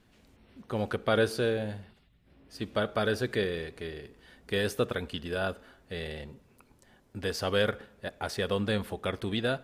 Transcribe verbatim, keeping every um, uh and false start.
Como que parece, sí, pa- parece que, que- que esta tranquilidad eh, de saber eh, hacia dónde enfocar tu vida